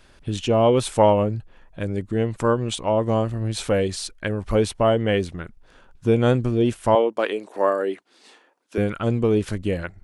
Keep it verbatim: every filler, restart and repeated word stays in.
His jaw was fallen, and the grim firmness all gone from his face, and replaced by amazement. Then unbelief followed by inquiry, then unbelief again.